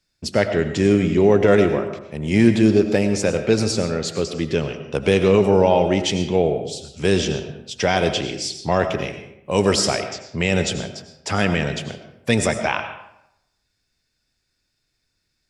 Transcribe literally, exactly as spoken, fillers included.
Inspector, do your dirty work, and you do the things that a business owner is supposed to be doing. The big overall reaching goals, vision, strategies, marketing, oversight, management, time management, things like that.